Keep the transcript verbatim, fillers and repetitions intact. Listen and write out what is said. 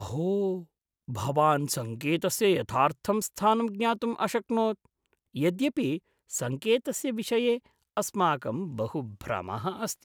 हो, भवान् सङ्केतस्य यथार्थं स्थानं ज्ञातुम् अशक्नोत्, यद्यपि सङ्केतस्य विषये अस्माकं बहु भ्रमः अस्ति।